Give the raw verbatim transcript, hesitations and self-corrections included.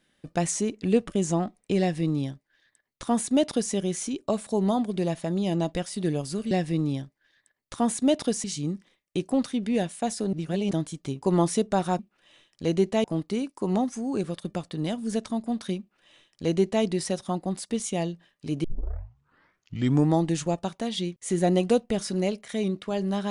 le passé, le présent et l'avenir. Transmettre ces récits offre aux membres de la famille un aperçu de leurs origines et l'avenir. Transmettre ces origines et contribue à façonner l'identité. Commencez par les détails comptés, comment vous et votre partenaire vous êtes rencontrés, les détails de cette rencontre spéciale, les, les moments de joie partagés. Ces anecdotes personnelles créent une toile narrative